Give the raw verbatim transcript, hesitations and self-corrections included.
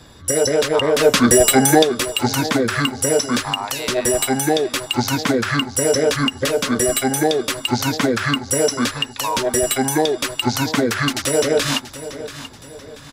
Walk alone, cause it's gon' get bumpy. Walk alone, cause it's gon' get bumpy. Walk alone, cause it's gon' get bumpy. Walk alone, cause it's gon' get bumpy.